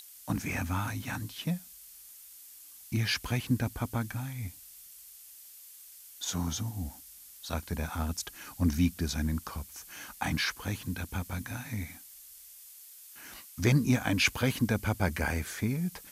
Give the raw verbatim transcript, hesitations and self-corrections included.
Und wer war Jantje? Ihr sprechender Papagei. So, so, sagte der Arzt und wiegte seinen Kopf. Ein sprechender Papagei. Wenn ihr ein sprechender Papagei fehlt,